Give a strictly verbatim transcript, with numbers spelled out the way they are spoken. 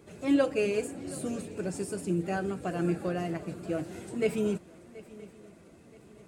en lo que es sus procesos internos para mejora de la gestión. En definitiva,